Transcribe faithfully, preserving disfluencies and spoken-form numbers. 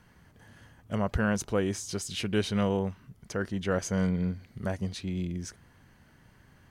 At my parents' place, just a traditional turkey dressing, mac and cheese.